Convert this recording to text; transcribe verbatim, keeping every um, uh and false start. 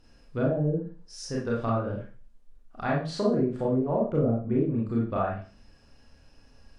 Well, said the father, I am sorry for you not to have bade me good-bye.